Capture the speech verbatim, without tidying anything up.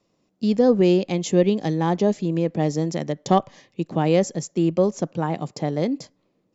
Either way, ensuring a larger female presence at the top requires a stable supply of talent